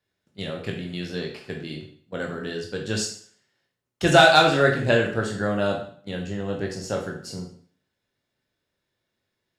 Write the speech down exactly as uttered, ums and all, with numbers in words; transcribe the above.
You know, it could be music, could be whatever it is, but just 'cause I I was a very competitive person growing up, you know, Junior Olympics and stuff for some